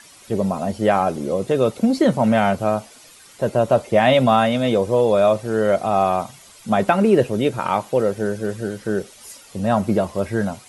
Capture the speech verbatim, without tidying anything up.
这个马来西亚旅游，这个通信方面它它它它便宜吗？因为有时候我要是啊、呃、买当地的手机卡，或者是是是是怎么样比较合适呢？